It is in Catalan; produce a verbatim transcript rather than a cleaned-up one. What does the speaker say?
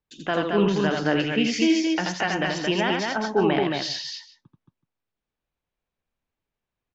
d'alguns dels edificis estan destinats al comerç.